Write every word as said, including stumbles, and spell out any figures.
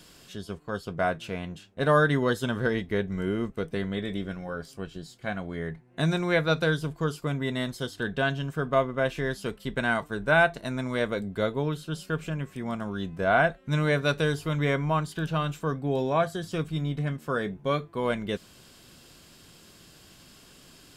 which is of course a bad change. It already wasn't a very good move, but they made it even worse, which is kind of weird. And then we have that there's of course going to be an Ancestor Dungeon for Baba Bashir, so keep an eye out for that. And then we have a Guggles description if you want to read that. And then we have that there's going to be a monster challenge for Ghoul Losses, so if you need him for a book, go ahead and get